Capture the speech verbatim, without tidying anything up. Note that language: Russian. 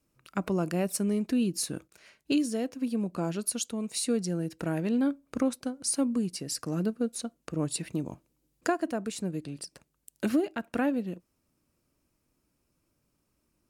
а полагается на интуицию. И из-за этого ему кажется, что он все делает правильно, просто события складываются против него. Как это обычно выглядит? Вы отправили